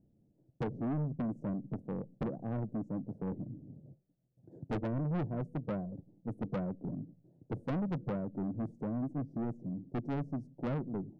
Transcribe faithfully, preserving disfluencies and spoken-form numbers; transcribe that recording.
but he has been sent before, but I have been sent before him. The one who has the bride is the bridegroom. The friend of the bridegroom who stands and hears him rejoices greatly